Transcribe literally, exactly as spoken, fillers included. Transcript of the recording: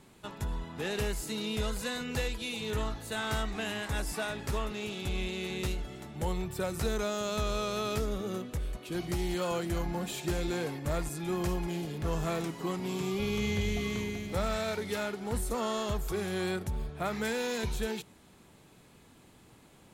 برسی و زندگی رو طعم عسل کنی. منتظرم که بیای و مشکل مظلومین رو حل کنی. برگرد مسافر همه چشم